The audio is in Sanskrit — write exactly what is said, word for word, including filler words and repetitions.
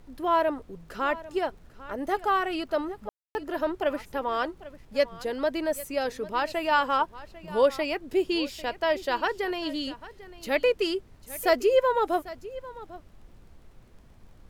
द्वारम् उद्घाट्य अन्धकारयुतं गृहं प्रविष्टवान्, यत् जन्मदिनस्य शुभाशयाः घोषयद्भिः शतशः जनैः झटिति सजीवमभवत्।